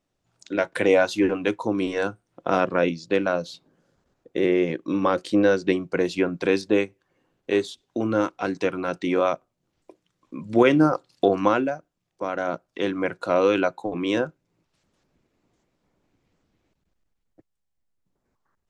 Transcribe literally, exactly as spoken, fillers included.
la creación de comida a raíz de las eh, máquinas de impresión tres D es una alternativa buena o mala para el mercado de la comida?